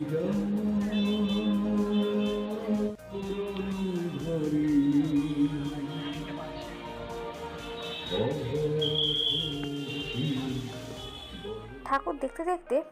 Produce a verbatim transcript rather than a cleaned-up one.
ঠাকুর দেখতে দেখতে